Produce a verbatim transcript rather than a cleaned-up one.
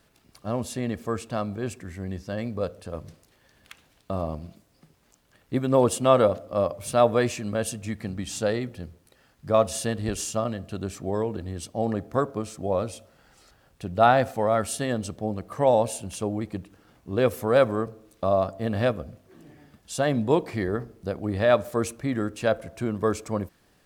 I don't see any first-time visitors or anything, but uh, um, even though it's not a, a salvation message, you can be saved. And God sent His Son into this world, and His only purpose was to die for our sins upon the cross, and so we could live forever uh, in heaven. Same book here that we have, First Peter chapter two and verse twenty.